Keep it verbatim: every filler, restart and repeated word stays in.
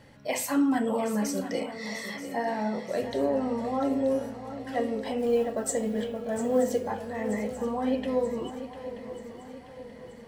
এছাম মানুহৰ মাজতে এইটো মই মোৰ ফেমিলিৰ লগত চেলিব্ৰেট কৰিব পাৰোঁ মোৰ আজি পাৰ্টনাৰ নাই মই সেইটো